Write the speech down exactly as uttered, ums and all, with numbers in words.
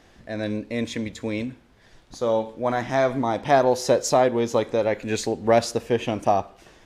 and then an inch in between. So when I have my paddle set sideways like that, I can just rest the fish on top.